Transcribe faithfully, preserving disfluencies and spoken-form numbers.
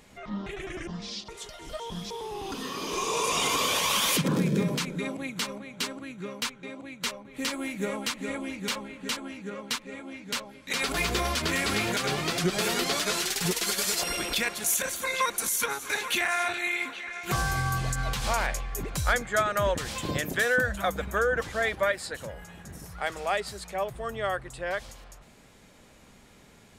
Here we go, here we go, here we go, here we go, here we go, here we go, here we go, here we go, here we go, here we go. We catch a sense from north to south in Cali. Hi, I'm John Aldridge, inventor of the Bird of Prey bicycle. I'm a licensed California architect.